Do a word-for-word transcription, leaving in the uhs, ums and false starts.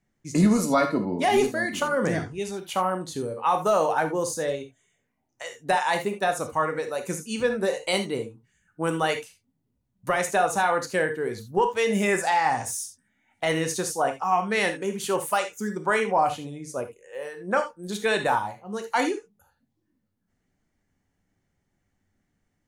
He's he was likable. Yeah, he's very charming. Yeah. He has a charm to him. Although I will say that I think that's a part of it. Like, because even the ending when like Bryce Dallas Howard's character is whooping his ass, and it's just like, oh man, maybe she'll fight through the brainwashing, and he's like, eh, nope, I'm just gonna die. I'm like, are you?